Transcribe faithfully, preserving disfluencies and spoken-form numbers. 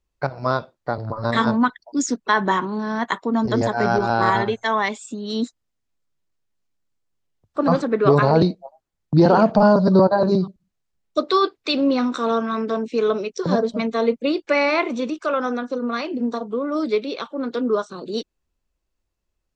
Kang Mak, Kang Kang Mak. Mak tuh suka banget. Aku nonton Iya. sampai dua kali, tau gak sih? Aku Oh, nonton sampai dua dua kali. kali. Biar Iya. apa kedua kali? Aku tuh tim yang kalau nonton film itu harus Kenapa? mentally prepare. Jadi kalau nonton film lain bentar dulu. Jadi aku nonton dua kali.